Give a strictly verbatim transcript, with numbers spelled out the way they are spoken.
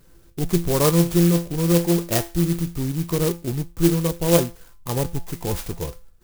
ওকে পড়ানোর জন্য কোনো রকম অ্যাক্টিভিটি তৈরি করার অনুপ্রেরণা পাওয়াই আমার পক্ষে কষ্টকর।